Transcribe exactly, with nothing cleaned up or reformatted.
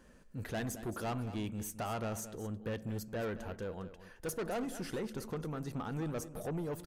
ein kleines Programm gegen Stardust und Bad News Barrett hatte. Und das war gar nicht so schlecht, das konnte man sich mal ansehen, was Promi auf